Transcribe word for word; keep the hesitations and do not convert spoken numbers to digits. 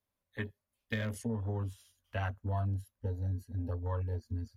It therefore holds that one's presence in the world is necessary.